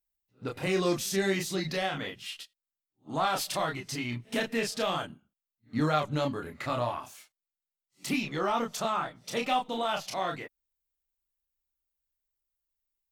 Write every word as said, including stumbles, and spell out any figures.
The payload's seriously damaged. Last target, team. Get this done. You're outnumbered and cut off. Team, you're out of time. Take out the last target.